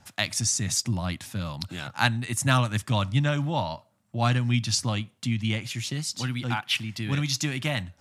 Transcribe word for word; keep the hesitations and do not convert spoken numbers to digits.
Exorcist light film. Yeah. And it's now like they've gone, you know what? Why don't we just like do The Exorcist? What do we like, actually do? Why don't we just do it again?